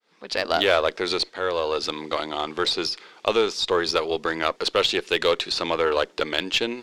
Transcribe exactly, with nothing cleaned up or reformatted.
which I love. Yeah, like there's this parallelism going on versus other stories that we'll bring up, especially if they go to some other like dimension